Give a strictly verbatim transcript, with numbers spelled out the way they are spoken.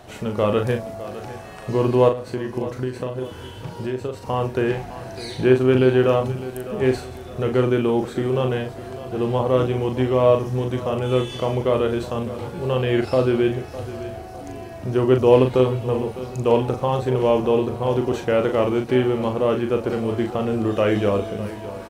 कर रहे गुरुद्वारा श्री कोठड़ी साहिब, जिस स्थान ते जिस वेले जिहड़ा इस नगर के लोग सी उन्होंने जो महाराज जी मोदी कार मोदी खाने का काम कर रहे सन, उन्होंने ईरखा दे विच जो कि दौलत दौलत खान सी नवाब दौलत खान उसकी कुछ शिकायत कर दी भी महाराज जी का तेरे मोदी खाने लुटाई जा रहे हैं।